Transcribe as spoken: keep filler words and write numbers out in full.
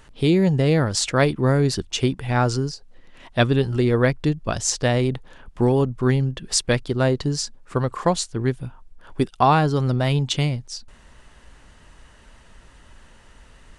Here and there are straight rows of cheap houses, evidently erected by staid, broad-brimmed speculators from across the river, with eyes on the main chance.